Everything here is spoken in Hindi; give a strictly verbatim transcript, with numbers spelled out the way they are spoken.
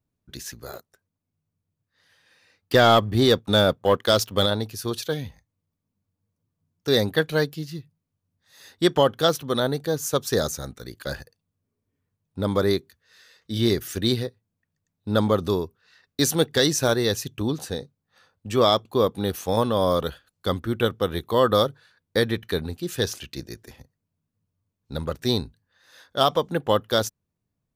छोटी सी बात। क्या आप भी अपना पॉडकास्ट बनाने की सोच रहे हैं? तो एंकर ट्राई कीजिए। ये पॉडकास्ट बनाने का सबसे आसान तरीका है। नंबर एक, ये फ्री है। नंबर दो, इसमें कई सारे ऐसे टूल्स हैं जो आपको अपने फोन और कंप्यूटर पर रिकॉर्ड और एडिट करने की फैसिलिटी देते हैं। नंबर तीन, आप अपने पॉडकास्ट